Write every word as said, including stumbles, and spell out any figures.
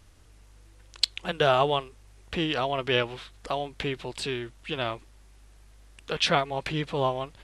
and uh, I want pe I want to be able I want people to, you know, attract more people. I want